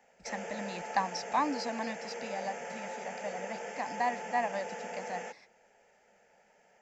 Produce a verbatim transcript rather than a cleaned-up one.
exempel med ett dansband och så är man ute och spelar tre, fyra kvällar i veckan. Där, där har jag tyckt att